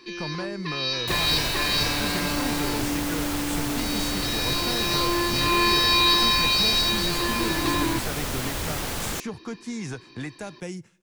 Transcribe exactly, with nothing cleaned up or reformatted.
quand même euh, parler. La deuxième chose, c'est que ce déficit des retraites est complètement sous-estimé, puisque vous savez que l'État surcotise, l'État paye